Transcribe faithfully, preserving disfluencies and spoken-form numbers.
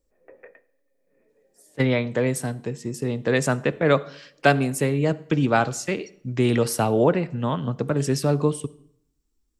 Sería interesante, sí, sería interesante, pero también sería privarse de los sabores, ¿no? ¿No te parece eso algo